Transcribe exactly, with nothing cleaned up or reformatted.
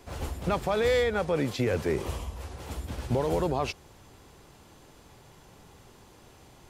না ফলে না পরিচয়াতে বড় বড় ভাষণ